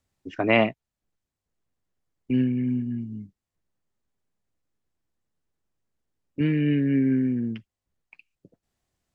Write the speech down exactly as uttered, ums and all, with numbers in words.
ですかね。うーん。うーん。